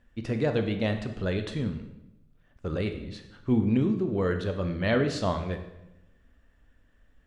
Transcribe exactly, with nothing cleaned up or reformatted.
We together began to play a tune. The ladies, who knew the words of a merry song that